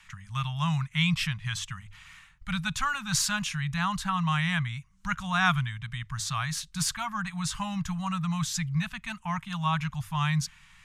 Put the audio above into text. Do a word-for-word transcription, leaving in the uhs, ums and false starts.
history, let alone ancient history. But at the turn of this century, downtown Miami, Brickell Avenue to be precise, discovered it was home to one of the most significant archaeological finds